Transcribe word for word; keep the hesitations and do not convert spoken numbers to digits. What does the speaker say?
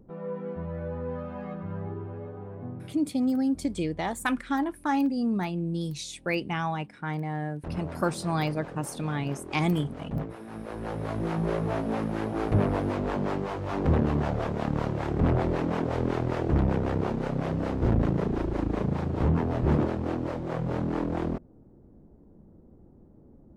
Continuing to do this, I'm kind of finding my niche right now. I kind of can personalize or customize anything.